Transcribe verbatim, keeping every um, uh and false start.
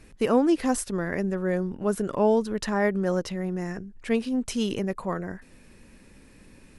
The only customer in the room was an old, retired military man, drinking tea in a corner.